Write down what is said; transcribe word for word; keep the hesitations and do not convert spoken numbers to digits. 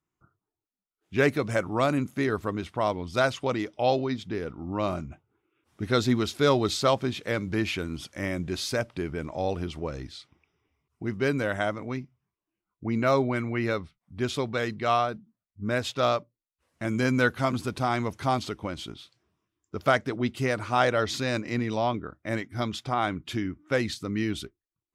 Jacob had run in fear from his problems. That's what he always did, run, because he was filled with selfish ambitions and deceptive in all his ways. We've been there, haven't we? We know when we have disobeyed God, messed up, and then there comes the time of consequences. The fact that we can't hide our sin any longer, and it comes time to face the music.